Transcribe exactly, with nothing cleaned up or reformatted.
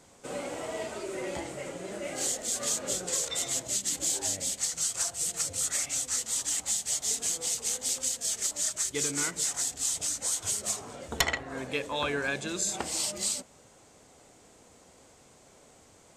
Get in there. You're gonna get all your edges.